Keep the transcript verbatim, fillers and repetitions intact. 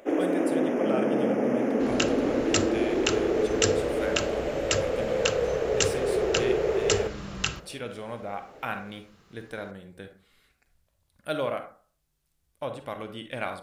Ho intenzione di parlarvi di un argomento particolarmente diciamo, sofferto, nel senso che eh, ci ragiono da anni, letteralmente. Allora, oggi parlo di Erasmus.